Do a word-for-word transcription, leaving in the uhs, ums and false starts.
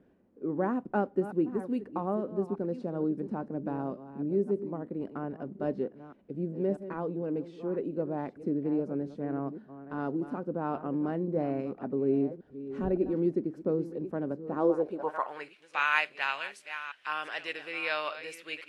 wrap up this week. This week, all this week on this channel, we've been talking about music marketing on a budget. If you've missed out, you want to make sure that you go back to the videos on this channel. Uh, we talked about on Monday, I believe, how to get your music exposed in front of a thousand people for only five dollars. Um, I did a video this week